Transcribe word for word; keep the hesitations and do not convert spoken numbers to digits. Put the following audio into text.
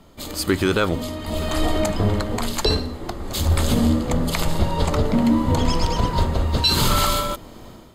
Speak of the devil.